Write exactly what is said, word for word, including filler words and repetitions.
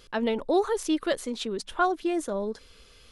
I've known all her secrets since she was twelve years old.